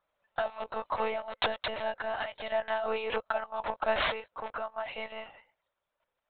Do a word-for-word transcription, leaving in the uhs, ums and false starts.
avuga ko yamutotezaga agera n'aho yirukanwa mu kazi ku bw'amaherere